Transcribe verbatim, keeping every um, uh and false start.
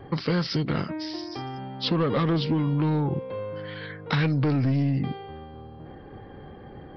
Confess in us so that others will know and believe